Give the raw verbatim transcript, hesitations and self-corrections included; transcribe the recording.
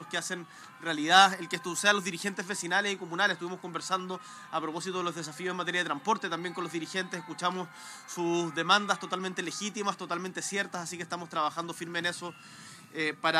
que hacen realidad el que esto sea los dirigentes vecinales y comunales. Estuvimos conversando a propósito de los desafíos en materia de transporte también con los dirigentes, escuchamos sus demandas totalmente legítimas, totalmente ciertas, así que estamos trabajando firme en eso eh, para